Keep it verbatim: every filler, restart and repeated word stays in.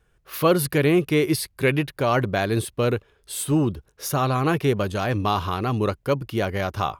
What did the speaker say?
فرض کریں کہ اس کریڈٹ کارڈ بیلنس پر سود سالانہ کے بجائے ماہانہ مرکب کیا گیا تھا۔